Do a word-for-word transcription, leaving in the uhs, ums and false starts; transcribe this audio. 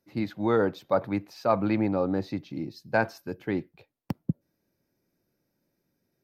his words, but with subliminal messages. That's the trick.